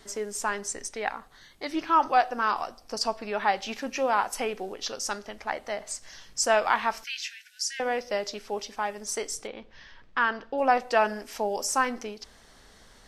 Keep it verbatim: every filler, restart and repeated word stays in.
See the sine sixty R. If you can't work them out at the top of your head, you could draw out a table which looks something like this. So I have theta equals zero, thirty, forty-five and sixty, and all I've done for sine theta